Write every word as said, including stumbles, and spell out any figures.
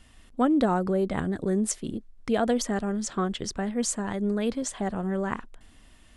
One dog lay down at Lynn's feet, the other sat on his haunches by her side and laid his head on her lap.